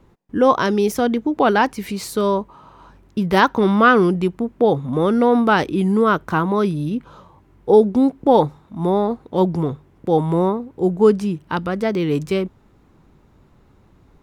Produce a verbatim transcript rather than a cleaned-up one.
Lo àmì ìsọdipúpọ̀ láti fi sọ ìdá kan márùn-ún di púpọ̀ mọ́ nọ́mbà inú àkámọ́ yìí. ogún pọ̀ mọ́ ọgbọ̀n pọ̀ mọ́ ogójì, àbájáde rẹ̀ jẹ́